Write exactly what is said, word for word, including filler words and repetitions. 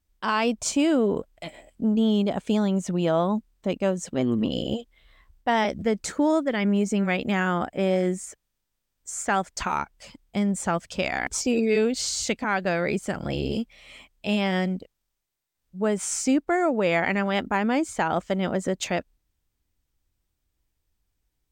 I too need a feelings wheel that goes with me. But the tool that I'm using right now is self-talk and self-care. To Chicago recently and was super aware, and I went by myself, and it was a trip